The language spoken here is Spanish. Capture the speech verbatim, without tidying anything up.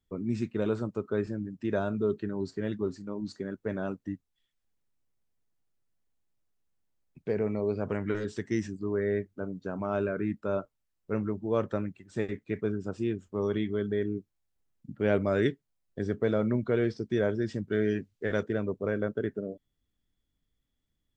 Ni siquiera los han tocado diciendo tirando, que no busquen el gol, sino busquen el penalti. Pero no, o sea, por ejemplo, este que dices, Dubé, la Yamal ahorita, por ejemplo, un jugador también que sé que pues es así, es Rodrigo, el del Real Madrid. Ese pelado nunca lo he visto tirarse y siempre era tirando para adelante, ahorita no.